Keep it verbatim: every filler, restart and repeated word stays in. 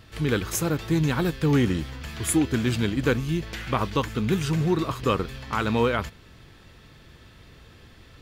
تكمل الخسارة الثانية على التوالي وسقوط اللجنة الإدارية بعد ضغط من الجمهور الأخضر على مواقع